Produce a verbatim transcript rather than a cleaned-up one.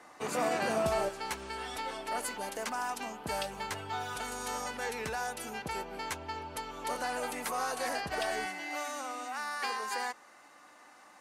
Rossi got the mama girl. Oh, Mary love to keep me. But I don't be forget, baby.